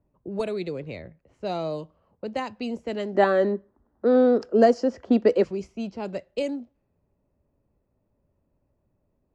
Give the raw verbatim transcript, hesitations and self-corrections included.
what are we doing here? So with that being said and done, mm, let's just keep it. If we see each other in